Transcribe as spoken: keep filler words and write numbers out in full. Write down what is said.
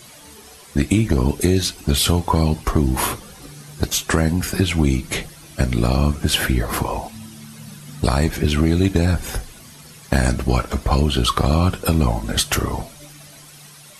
The ego is the so-called proof that strength is weak and love is fearful. Life is really death, and what opposes God alone is true.